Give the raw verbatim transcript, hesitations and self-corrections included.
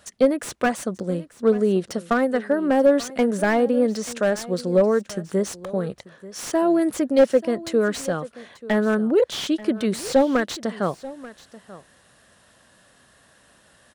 inexpressibly relieved to find that her mother's anxiety and distress was lowered to this point, so insignificant to herself, and on which she could do so much to help.